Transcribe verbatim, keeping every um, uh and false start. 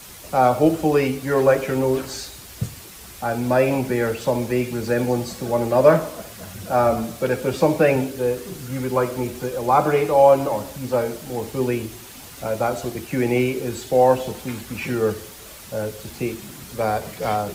Uh, hopefully your lecture notes and mine bear some vague resemblance to one another. Um, but if there's something that you would like me to elaborate on or tease out more fully, uh, that's what the Q and A is for, so please be sure uh, to take that uh,